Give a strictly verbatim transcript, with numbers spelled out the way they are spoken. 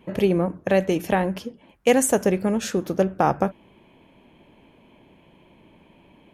I, re dei Franchi, era stato riconosciuto dal Papa